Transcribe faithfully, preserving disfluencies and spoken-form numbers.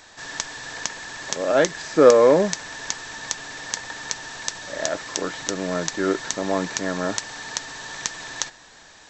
like so. Yeah, of course it doesn't want to do it because I'm on camera.